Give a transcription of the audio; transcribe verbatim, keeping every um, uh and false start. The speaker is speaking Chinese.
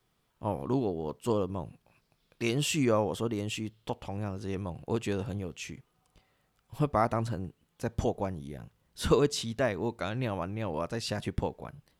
哦，如果我做了梦，连续哦，我说连续都同样的这些梦，我会觉得很有趣，我会把它当成在破关一样，所以我会期待我赶快尿完尿，我要再下去破关，